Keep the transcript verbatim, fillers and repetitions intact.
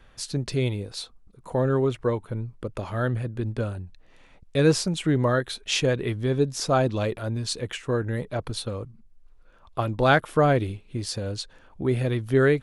Instantaneous. The corner was broken, but the harm had been done. Innocent's remarks shed a vivid sidelight on this extraordinary episode. On Black Friday, he says, we had a very